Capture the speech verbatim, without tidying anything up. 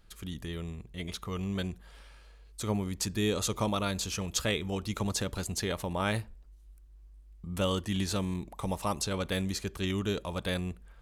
fordi det er jo en engelsk kunde, men så kommer vi til det, og så kommer der en session tre, hvor de kommer til at præsentere for mig, hvad de ligesom kommer frem til, og hvordan vi skal drive det, og hvordan